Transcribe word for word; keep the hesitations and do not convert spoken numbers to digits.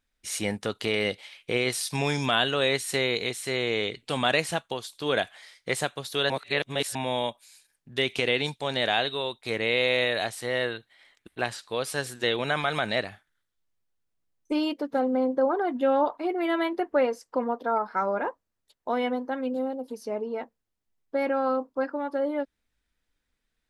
Siento que es muy malo ese, ese, tomar esa postura, esa postura como que como de querer imponer algo, querer hacer las cosas de una mal manera. Sí, totalmente. Bueno, yo genuinamente, pues como trabajadora, obviamente a mí me beneficiaría, pero pues como te digo,